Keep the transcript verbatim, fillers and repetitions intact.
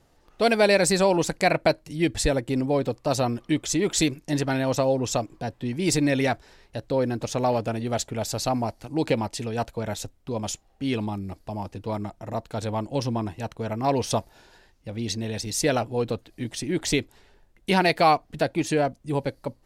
Toinen välierä siis Oulussa Kärpät Jyp, sielläkin voitot tasan yksi yksi. Ensimmäinen osa Oulussa päättyi viisi neljä ja toinen tuossa lauantaina Jyväskylässä samat lukemat. Silloin jatkoerässä Tuomas Piilman pamautti tuon ratkaisevan osuman jatkoerän alussa ja viisi neljä siis siellä voitot yksi yksi. Ihan eka pitää kysyä Juho-Pekka